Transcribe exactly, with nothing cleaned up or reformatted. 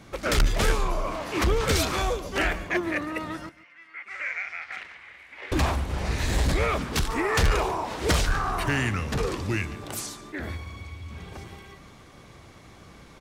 Kano wins.